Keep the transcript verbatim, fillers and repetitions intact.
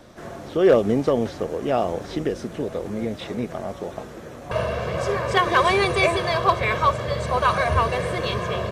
所有民众所要新北市做的，我们愿全力把它做好。是啊，想问，因为这次那个候选人号次是抽到二号，跟四年前。